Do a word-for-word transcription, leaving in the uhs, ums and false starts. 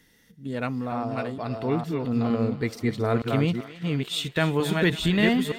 Eram la Untold, în Backstage la Alchemy și te-am văzut pe tine